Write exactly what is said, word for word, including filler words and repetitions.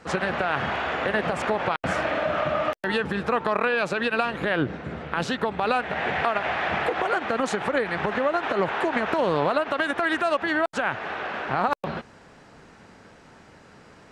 En, esta, en estas copas. Bien filtró Correa, se viene el Ángel. Allí con Balanta. Ahora, con Balanta no se frenen, porque Balanta los come a todos. Balanta está habilitado, pibe, vaya. Ajá.